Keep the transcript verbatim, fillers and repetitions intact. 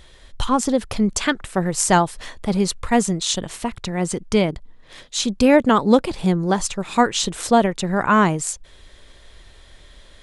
positive contempt for herself that his presence should affect her as it did. She dared not look at him lest her heart should flutter to her eyes.